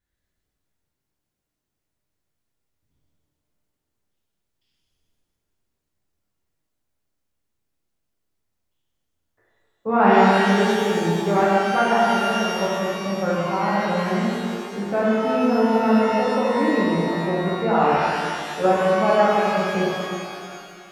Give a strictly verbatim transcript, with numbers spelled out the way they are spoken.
Uai, amiga, assim, eu acho que vale a pena vocês conversarem, né? E para mim, relacionamento é sobre isso, sobre diálogo. Eu acho que vale a pena vocês